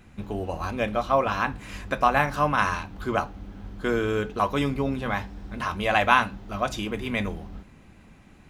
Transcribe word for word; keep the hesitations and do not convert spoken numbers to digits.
กูบอกว่าเงินก็เข้าร้านแต่ตอนแรกเข้ามาคือแบบคือเราก็ยุ่งๆใช่ไหมมันถามมีอะไรบ้างเราก็ชี้ไปที่เมนู